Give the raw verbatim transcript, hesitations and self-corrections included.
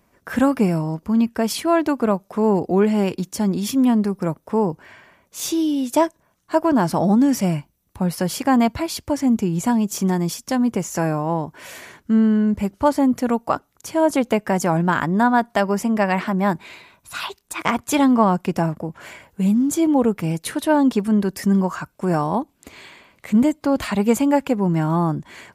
그러게요. 보니까 시월도 그렇고 올해 이천이십 년도 그렇고 시작하고 나서 어느새 벌써 시간의 팔십 퍼센트 이상이 지나는 시점이 됐어요. 음, 백 퍼센트로 꽉 채워질 때까지 얼마 안 남았다고 생각을 하면 살짝 아찔한 것 같기도 하고 왠지 모르게 초조한 기분도 드는 것 같고요. 근데 또 다르게 생각해보면